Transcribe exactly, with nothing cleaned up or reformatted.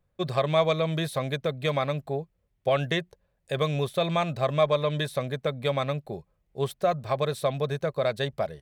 ହିନ୍ଦୁ ଧର୍ମାବଲମ୍ବୀ ସଙ୍ଗୀତଜ୍ଞମାନଙ୍କୁ ପଣ୍ଡିତ୍ ଏବଂ ମୁସଲମାନ ଧର୍ମାବଲମ୍ବୀ ସଙ୍ଗୀତଜ୍ଞମାନଙ୍କୁ ଉସ୍ତାଦ୍ ଭାବରେ ସମ୍ବୋଧିତ କରାଯାଇପାରେ ।